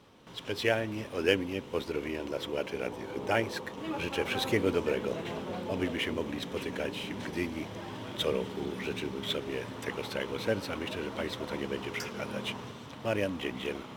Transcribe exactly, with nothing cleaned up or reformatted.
Specjalnie ode mnie pozdrowienia dla słuchaczy Radia Gdańsk. Życzę wszystkiego dobrego. Obyśmy się mogli spotykać w Gdyni co roku. Życzyłbym sobie tego z całego serca. Myślę, że Państwu to nie będzie przeszkadzać. Marian Dziędziel.